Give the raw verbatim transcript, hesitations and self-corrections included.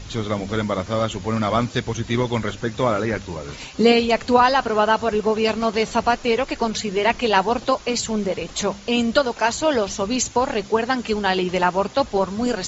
de la mujer embarazada supone un avance positivo con respecto a la ley actual. Ley actual aprobada por el gobierno de Zapatero, que considera que el aborto es un derecho. En todo caso, los obispos recuerdan que una ley del aborto, por muy restrictiva,